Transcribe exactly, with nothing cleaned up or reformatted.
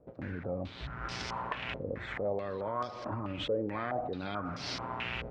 and uh, uh, spell our lot, uh, seemed like, and I